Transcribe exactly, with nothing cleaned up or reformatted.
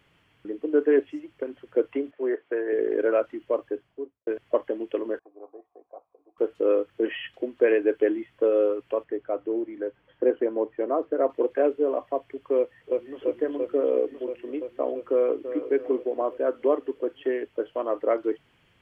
Din punct de vedere fizic, pentru că timpul este relativ foarte scurt, foarte multă lume se grăbește ca să ducă să își cumpere de pe listă toate cadourile. Stresul emoțional se raportează la faptul că nu suntem încă mulțumiți sau încă feedback-ul vom avea doar după ce persoana dragă